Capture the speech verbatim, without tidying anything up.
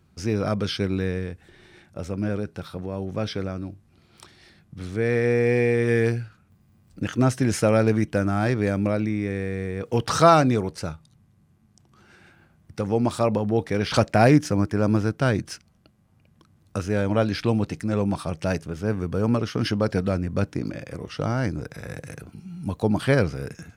זה אבא של הזמרת, החבורה האהובה שלנו. ונכנסתי לשרה לוי תנאי, והיא אמרה לי, אותך אני רוצה. תבוא מחר בבוקר, יש לך טייץ? אמרתי לה, מה זה טייץ? אז היא אמרה לי, שלמה, תקנה לו מחר טייץ וזה, וביום הראשון שבאתי, ידע, אני באתי מראש העין, מקום אחר, זה